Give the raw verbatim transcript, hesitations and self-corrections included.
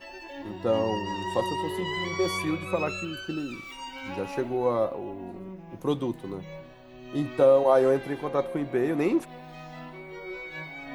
Então, só se eu fosse imbecil de falar que, que ele já chegou a, o, o produto, né? Então, aí eu entrei em contato com o eBay, eu nem